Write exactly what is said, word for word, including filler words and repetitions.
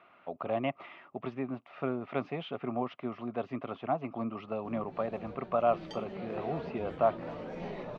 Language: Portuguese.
A Ucrânia. O presidente francês afirmou hoje que os líderes internacionais, incluindo os da União Europeia, devem preparar-se para que a Rússia ataque